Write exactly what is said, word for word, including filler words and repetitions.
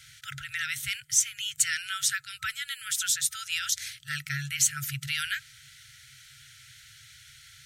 Por primera vez en Senilla nos acompañan en nuestros estudios la alcaldesa anfitriona,